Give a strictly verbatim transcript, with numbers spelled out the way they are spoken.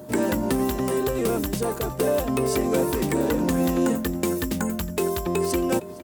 Leo mzaka pe, singa fika mwe. Singa